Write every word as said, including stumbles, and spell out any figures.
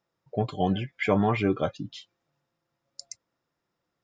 compte rendu purement géographique.